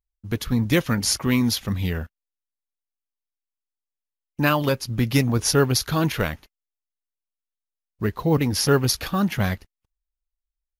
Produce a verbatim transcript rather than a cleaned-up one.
between different screens from here. Now let's begin with service contract. Recording service contract.